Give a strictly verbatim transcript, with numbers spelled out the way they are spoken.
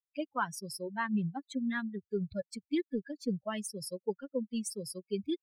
Kết quả xổ số ba miền Bắc Trung Nam được tường thuật trực tiếp từ các trường quay xổ số của các công ty xổ số kiến thiết